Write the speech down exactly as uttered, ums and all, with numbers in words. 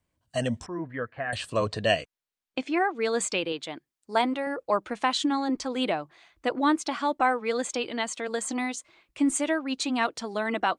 and improve your cash flow today. If you're a real estate agent, lender, or professional in Toledo that wants to help our real estate investor listeners, consider reaching out to learn about